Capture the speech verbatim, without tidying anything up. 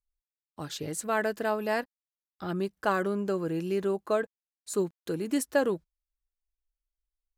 अशेंच वाडत रावल्यार आमी काडून दवरिल्ली रोकड सोंपतली दिसता रूख.